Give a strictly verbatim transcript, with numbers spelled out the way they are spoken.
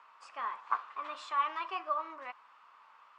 sky, and they shine like a golden brick.